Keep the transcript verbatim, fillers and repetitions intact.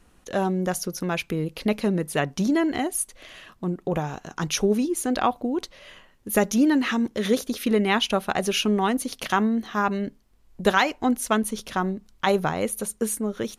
ähm, dass du zum Beispiel Knäcke mit Sardinen isst und, oder Anchovies sind auch gut. Sardinen haben richtig viele Nährstoffe, also schon neunzig Gramm haben dreiundzwanzig Gramm Eiweiß. Das ist eine,